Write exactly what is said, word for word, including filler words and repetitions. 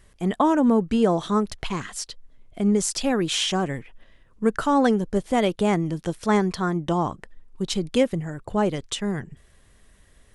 An automobile honked past, and Miss Terry shuddered, recalling the pathetic end of the Flanton dog, which had given her quite a turn.